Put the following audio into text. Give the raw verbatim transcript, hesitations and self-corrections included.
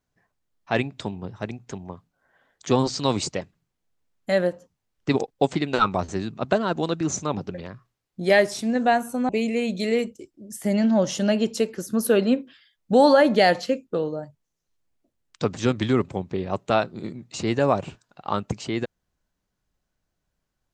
Harrington mı? Harrington mı? Jon Snow işte. Evet. Değil mi? O, o filmden bahsediyorum. Ben abi ona bir ısınamadım ya. Ya şimdi ben sana ile ilgili senin hoşuna gidecek kısmı söyleyeyim. Bu olay gerçek bir olay. Tabii canım biliyorum Pompei'yi. Hatta ıı, şeyde var. Antik şeyde